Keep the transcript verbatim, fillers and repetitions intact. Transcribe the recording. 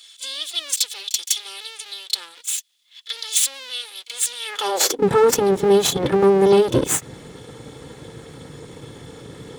The evening was devoted to learning the new dance, and I saw Mary busily engaged imparting information among the ladies.